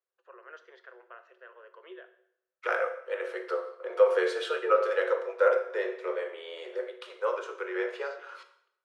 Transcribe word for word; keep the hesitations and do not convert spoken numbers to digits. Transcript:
Por lo menos tienes carbón para hacerte algo de comida. Claro, en efecto. Entonces eso yo lo tendría que apuntar dentro de mi, de mi kit, ¿no? De supervivencia.